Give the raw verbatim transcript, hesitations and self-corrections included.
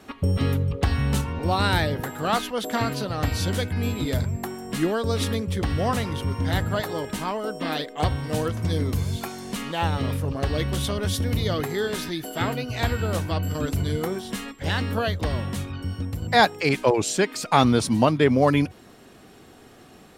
Live across Wisconsin on Civic Media, you're listening to Mornings with Pat Kreitlow, powered by Up North News. Now, from our Lake Wissota studio, here is the founding editor of Up North News, Pat Kreitlow. At eight oh six on this Monday morning,